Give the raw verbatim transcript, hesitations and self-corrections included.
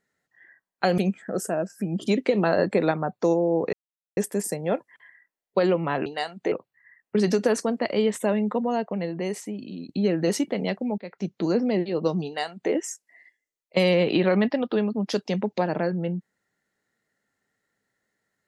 al fin, o sea, fingir que, ma- que la mató este señor fue lo malinante. Pero si tú te das cuenta, ella estaba incómoda con el Desi y, y el Desi tenía como que actitudes medio dominantes eh, y realmente no tuvimos mucho tiempo para realmente